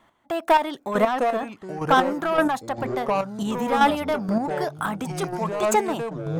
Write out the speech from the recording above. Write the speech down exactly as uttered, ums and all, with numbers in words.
ിൽ ഒരാൾക്ക് കൺട്രോൾ നഷ്ടപ്പെട്ട് എതിരാളിയുടെ മൂക്ക് അടിച്ചു പൊട്ടിച്ചെന്നേ.